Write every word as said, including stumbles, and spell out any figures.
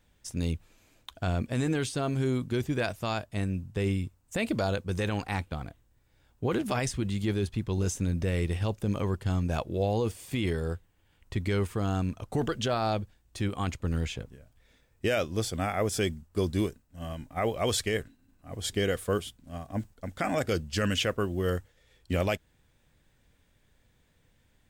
It's neat. Um, and then there's some who go through that thought and they think about it, but they don't act on it. What advice would you give those people listening today to help them overcome that wall of fear to go from a corporate job to entrepreneurship? Yeah, yeah. Listen, I, I would say go do it. Um, I, I was scared. I was scared at first. Uh, I'm I'm kind of like a German Shepherd, where you know I like